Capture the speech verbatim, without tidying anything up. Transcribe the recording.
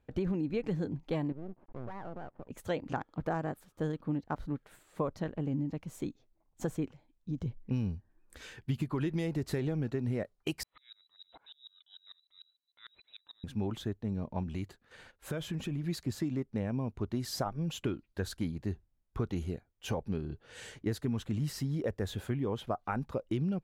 Og det hun i virkeligheden gerne vil, er ekstremt lang. Og der er der altså stadig kun et absolut fortal af lande, der kan se sig selv i det. Mm. Vi kan gå lidt mere i detaljer med den her målsætninger om lidt. Først synes jeg lige, vi skal se lidt nærmere på det sammenstød, der skete på det her topmøde. Jeg skal måske lige sige, at der selvfølgelig også var andre emner